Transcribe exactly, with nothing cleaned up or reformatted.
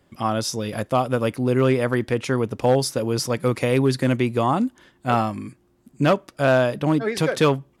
honestly. I thought that like literally every pitcher with the pulse that was like okay was going to be gone. Um, nope. Uh, it only no, took good. till